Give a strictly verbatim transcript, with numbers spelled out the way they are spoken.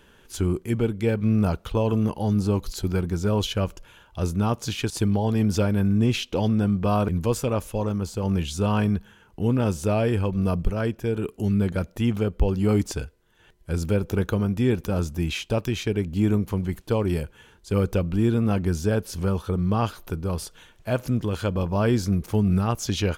zu übergeben, einen klaren Ansatz zu der Gesellschaft, als nazische Simonim seien nicht annehmbar, in welcher Form es soll nicht sein, und als sei haben eine breite und negative Poljöze. Es wird rekommendiert, dass die städtische Regierung von Victoria so etablieren ein Gesetz, welche macht das öffentliche Beweisen von nazischer